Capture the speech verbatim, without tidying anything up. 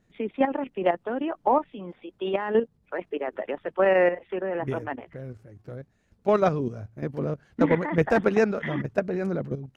Sincitial respiratorio o sincitial respiratorio, se puede decir de las Bien, dos maneras. Perfecto, ¿eh? Por las dudas, ¿eh? Por la... no, me, me está peleando, no, me está peleando la productora.